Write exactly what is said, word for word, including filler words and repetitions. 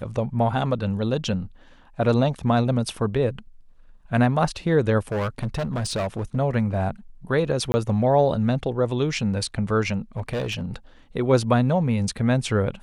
of the Mohammedan religion, at a length my limits forbid, and I must here, therefore, content myself with noting that, great as was the moral and mental revolution this conversion occasioned, it was by no means commensurate